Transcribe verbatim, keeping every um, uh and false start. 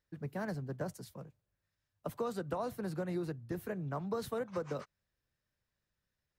mechanism, the dust is for it. Of course, the dolphin is going to use a different numbers for it, but the